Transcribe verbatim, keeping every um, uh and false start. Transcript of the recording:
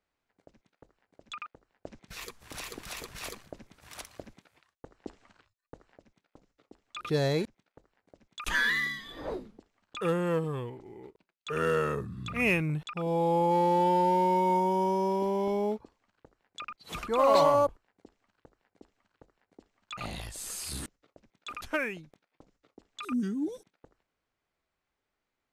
J. O. M. N. O. Stop. S. T. U.